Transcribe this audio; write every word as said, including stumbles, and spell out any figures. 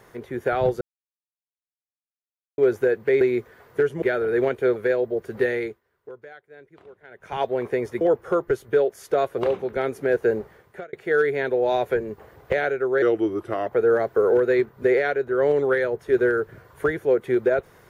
in two thousand was that basically there's more together. They went to available today, where back then people were kind of cobbling things to more purpose-built stuff, a local gunsmith, and cut a carry handle off and added a rail to the top of their upper, or they they added their own rail to their free flow tube. That